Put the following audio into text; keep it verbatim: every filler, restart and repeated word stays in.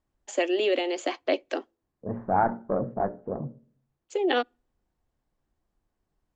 ser libre en ese aspecto. Exacto, exacto. Sí, no.